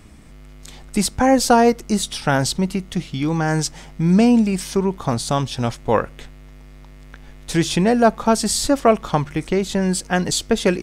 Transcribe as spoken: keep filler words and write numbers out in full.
This parasite is transmitted to humans mainly through consumption of pork. Trichinella causes several complications and especially